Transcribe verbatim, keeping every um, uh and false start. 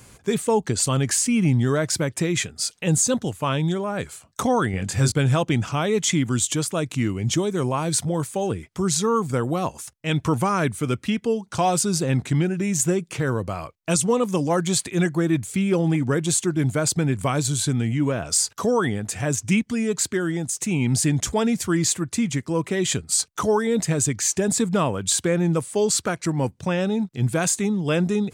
They focus on exceeding your expectations and simplifying your life. Corient has been helping high achievers just like you enjoy their lives more fully, preserve their wealth, and provide for the people, causes, and communities they care about. As one of the largest integrated fee-only registered investment advisors in the U S, Corient has deeply experienced teams in twenty-three strategic locations. Corient has extensive knowledge spanning the full spectrum of planning, investing, lending,